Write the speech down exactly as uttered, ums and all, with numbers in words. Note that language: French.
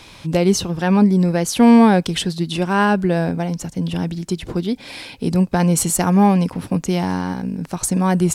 d'aller sur vraiment de l'innovation, euh, quelque chose de durable, euh, voilà, une certaine durabilité du produit. Et donc, bah, nécessairement, on est confronté à, forcément à des